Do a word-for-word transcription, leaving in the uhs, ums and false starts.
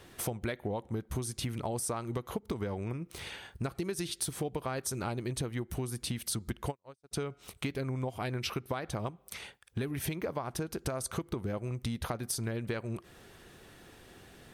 von BlackRock mit positiven Aussagen über Kryptowährungen. Nachdem er sich zuvor bereits in einem Interview positiv zu Bitcoin äußerte, geht er nun noch einen Schritt weiter. Larry Fink erwartet, dass Kryptowährungen die traditionellen Währungen